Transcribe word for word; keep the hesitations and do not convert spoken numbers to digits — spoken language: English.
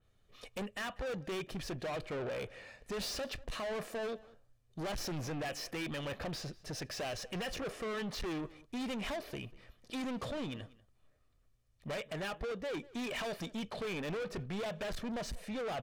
An apple a day keeps the doctor away. There's such powerful lessons in that statement when it comes to, to success, and that's referring to eating healthy, eating clean, right? An apple a day, eat healthy, eat clean. In order to be our best, we must feel our